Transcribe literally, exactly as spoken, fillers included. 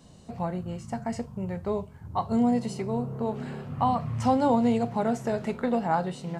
버리기 시작하실 분들도 어, 응원해주시고 또 어, 저는 오늘 이거 버렸어요 댓글도 달아주시면